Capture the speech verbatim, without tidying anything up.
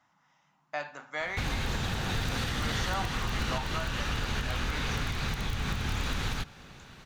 At the very least, the duration will be longer than the average week.